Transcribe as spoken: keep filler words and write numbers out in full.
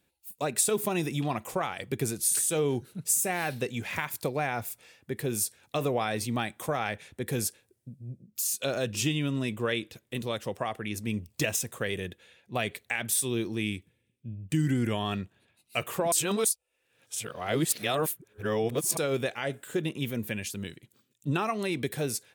like so funny that you want to cry because it's so sad that you have to laugh because otherwise you might cry because a genuinely great intellectual property is being desecrated, like absolutely doo-dooed on across. So I was so that I couldn't even finish the movie. Not only because